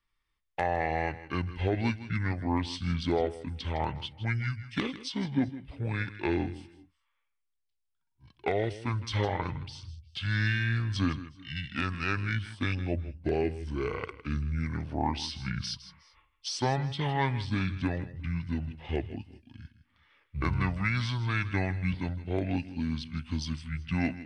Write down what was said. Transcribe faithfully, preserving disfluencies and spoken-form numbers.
Um, in public universities, oftentimes, when you get to the point of, oftentimes, deans and, and anything above that in universities, sometimes they don't do them publicly. And the reason they don't do them publicly is because if you do it